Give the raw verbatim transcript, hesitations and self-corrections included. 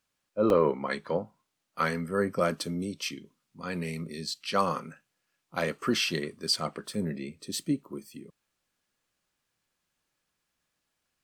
Hello, Michael. I am very glad to meet you. My name is John. I appreciate this opportunity to speak with you.